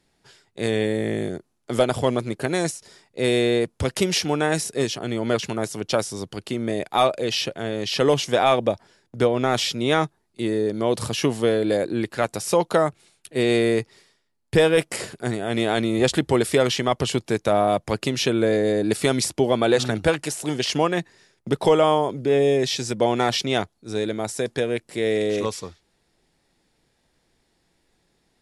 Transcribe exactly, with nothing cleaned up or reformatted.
ואנחנו עוד מעט ניכנס. פרקים שמונה עשרה, אני אומר שמונה עשרה ו-תשע עשרה, זה פרקים שלוש ו-ארבע בעונה השנייה, מאוד חשוב לקראת הסוקה. פרק, אני, אני, אני, יש לי פה לפי הרשימה פשוט את הפרקים של, לפי המספור המלא שלהם, פרק עשרים ושמונה, בכל ה... שזה בעונה השנייה, זה למעשה פרק... שלוש עשרה.